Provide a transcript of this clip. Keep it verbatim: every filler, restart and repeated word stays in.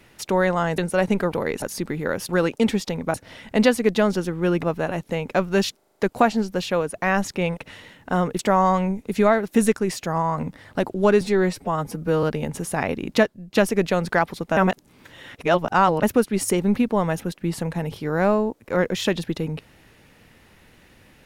storylines that I think are stories that superheroes really interesting about. And Jessica Jones does a really good job of that, I think, of the sh- the questions the show is asking. Um, strong, if you are physically strong, like what is your responsibility in society? Je- Jessica Jones grapples with that. Am I supposed to be saving people? Am I supposed to be some kind of hero? Or should I just be taking